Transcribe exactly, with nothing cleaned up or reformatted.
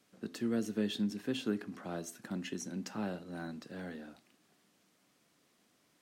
The two reservations officially comprise the country's entire land area.